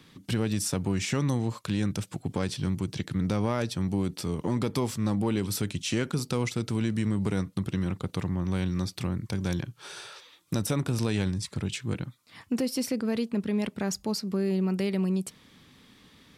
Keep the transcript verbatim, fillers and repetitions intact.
приводить с собой еще новых клиентов, покупателей, он будет рекомендовать, он будет, он готов на более высокий чек из-за того, что это его любимый бренд, например, к которому он лояльно настроен и так далее. Наценка за лояльность, короче говоря. Ну, то есть, если говорить, например, про способы и модели монетизации,